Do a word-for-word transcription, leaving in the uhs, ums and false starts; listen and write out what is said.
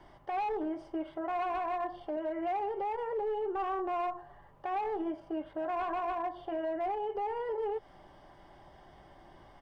Таїсиш раще вейдели мано, таїсиш раще вейдели.